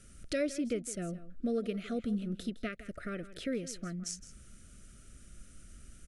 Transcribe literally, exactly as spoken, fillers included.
Darcy did so, Mulligan helping him keep back the crowd of curious ones.